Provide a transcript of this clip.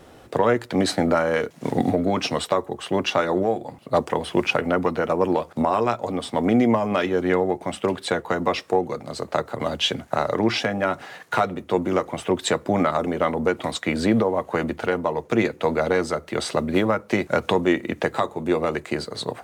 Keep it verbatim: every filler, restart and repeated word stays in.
projekt. Mislim da je mogućnost takvog slučaja u ovom zapravo slučaju nebodera vrlo mala, odnosno minimalna, jer je ovo konstrukcija koja je baš pogodna za takav način a, rušenja. Kad bi to bila konstrukcija puna armirano-betonskih zidova koje bi trebalo prije toga rezati i oslabljivati, a, to bi itekako bio veliki izazov.